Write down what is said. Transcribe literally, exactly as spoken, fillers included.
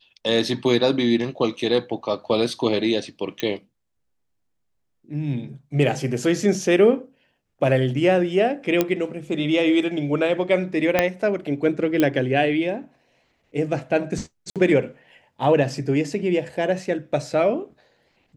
Eh, si pudieras vivir en cualquier época, ¿cuál escogerías y por qué? Mm, Mira, si te soy sincero, para el día a día creo que no preferiría vivir en ninguna época anterior a esta porque encuentro que la calidad de vida es bastante superior. Ahora, si tuviese que viajar hacia el pasado,